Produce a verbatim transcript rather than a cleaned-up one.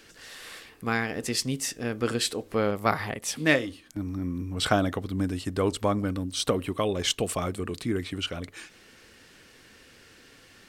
Maar het is niet uh, berust op uh, waarheid. Nee, en, en waarschijnlijk op het moment dat je doodsbang bent, dan stoot je ook allerlei stoffen uit, waardoor T-Rex je waarschijnlijk